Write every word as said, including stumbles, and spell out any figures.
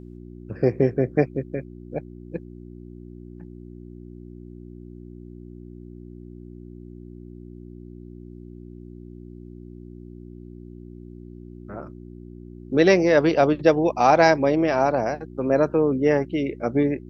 हाँ, मिलेंगे। अभी अभी जब वो आ रहा है, मई में आ रहा है, तो मेरा तो ये है कि अभी